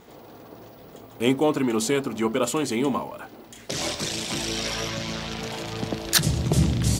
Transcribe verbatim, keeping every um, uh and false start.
Encontre-me no centro de operações em uma hora.